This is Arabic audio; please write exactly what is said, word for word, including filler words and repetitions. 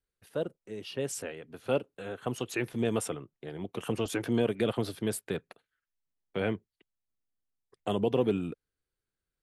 بفرق شاسع، بفرق خمسة وتسعين في المية مثلا، يعني ممكن خمسة وتسعين في المية رجاله خمسة في المية ستات. فاهم؟ انا بضرب